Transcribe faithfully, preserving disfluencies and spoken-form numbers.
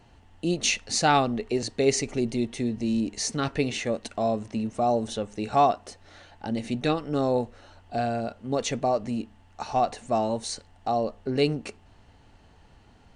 Each sound is basically due to the snapping shut of the valves of the heart. And if you don't know uh, much about the heart valves, I'll link